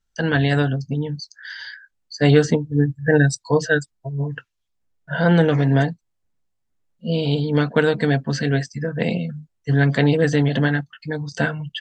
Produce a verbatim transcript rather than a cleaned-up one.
tan maleados los niños. O sea, ellos simplemente hacen las cosas por... Ah, no lo ven mal. Y me acuerdo que me puse el vestido de, de Blancanieves de mi hermana porque me gustaba mucho.